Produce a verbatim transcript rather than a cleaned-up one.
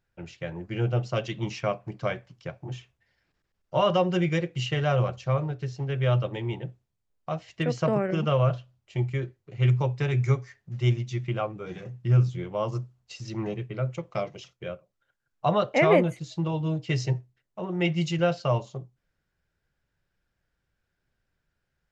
vermiş kendini. Bir dönem sadece inşaat, müteahhitlik yapmış. O adamda bir garip bir şeyler var. Çağın ötesinde bir adam eminim. Hafif de bir Çok sapıklığı doğru. da var. Çünkü helikoptere gök delici falan böyle yazıyor. Bazı çizimleri falan çok karmaşık bir adam. Ama çağın Evet. ötesinde olduğunu kesin. Ama medyiciler sağ olsun